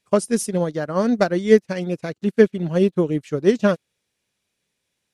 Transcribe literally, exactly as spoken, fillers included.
خواست سینماگران برای تعیین تکلیف فیلم‌های توقیف شده چند